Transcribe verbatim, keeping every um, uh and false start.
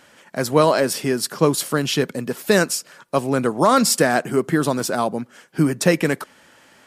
as well as his close friendship and defense of Linda Ronstadt, who appears on this album, who had taken a